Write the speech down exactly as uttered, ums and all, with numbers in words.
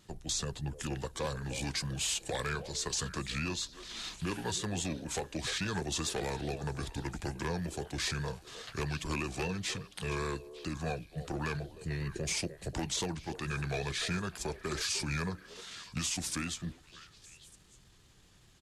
por cento no quilo da carne nos últimos quarenta, sessenta dias. Primeiro nós temos o, o fator China, vocês falaram logo na abertura do programa, o fator China é muito relevante, é, teve uma, um problema com, com, com a produção de proteína animal na China, que foi a peste suína. Isso fez com